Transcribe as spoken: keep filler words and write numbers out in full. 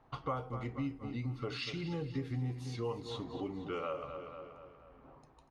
benachbarten Gebieten liegen verschiedene Definitionen zugrunde.